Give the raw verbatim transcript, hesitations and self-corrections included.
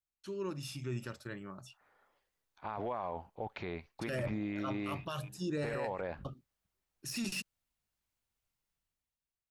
solo di sigle di cartoni animati. Ah, wow, ok, Cioè, a, a quindi per partire... ore. Sì, sì,